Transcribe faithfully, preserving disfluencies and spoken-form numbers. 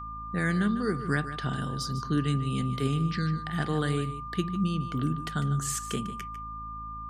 There are a number of reptiles, including the endangered Adelaide pygmy blue-tongued skink.